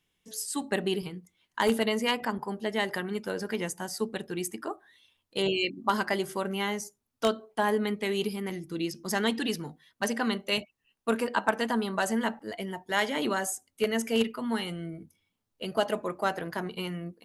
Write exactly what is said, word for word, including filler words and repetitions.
súper virgen. A diferencia de Cancún, Playa del Carmen y todo eso que ya está súper turístico, eh, Baja California es totalmente virgen el turismo. O sea, no hay turismo. Básicamente, porque aparte también vas en la, en la playa y vas, tienes que ir como en, en cuatro por cuatro, en, cami- en,